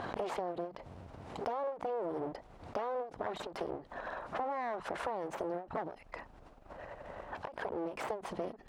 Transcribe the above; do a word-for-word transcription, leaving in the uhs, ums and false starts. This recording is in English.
he shouted. Down with England! Down with Washington! Hurrah for France and the Republic! I couldn't make sense of it.